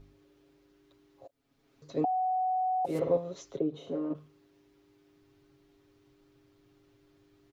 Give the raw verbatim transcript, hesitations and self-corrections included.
первого встречного.